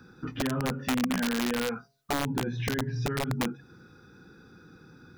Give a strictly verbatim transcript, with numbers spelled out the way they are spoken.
Gallatin Area School District serves the town.